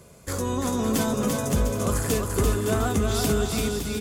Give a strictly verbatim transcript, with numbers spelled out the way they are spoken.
خونم آخه گلم شدی